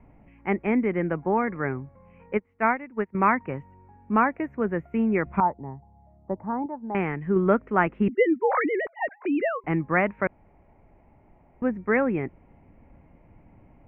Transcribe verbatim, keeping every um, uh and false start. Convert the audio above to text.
and ended in the boardroom. It started with Marcus. Marcus was a senior partner, the kind of man who looked like he'd been born in a tuxedo and bred for. He was brilliant.